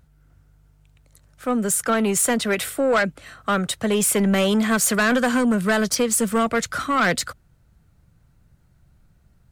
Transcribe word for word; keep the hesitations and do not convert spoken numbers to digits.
From the Sky News Centre at four, armed police in Maine have surrounded the home of relatives of Robert Card.